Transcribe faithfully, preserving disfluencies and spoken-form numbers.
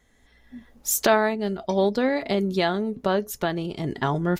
Starring an older and young Bugs Bunny and Elmer